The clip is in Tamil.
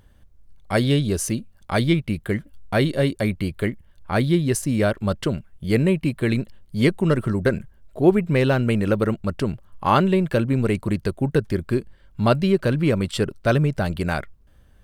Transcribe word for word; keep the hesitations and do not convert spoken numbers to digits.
ஐஐஎஸ்சி, ஐஐடிக்கள், ஐஐஐடிக்கள், ஐஐஎஸ்ஈஆர் மற்றும் என்ஐடிக்களின் இயக்குநர்களுடன் கோவிட் மேலாண்மை நிலவரம் மற்றும் ஆன்லைன் கல்வி முறை குறித்த கூட்டத்திற்கு மத்திய கல்வி அமைச்சர் தலைமை தாங்கினார்.